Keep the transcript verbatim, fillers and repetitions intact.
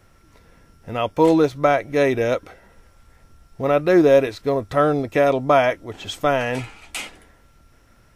And I'll pull this back gate up. When I do that, it's going to turn the cattle back, which is fine.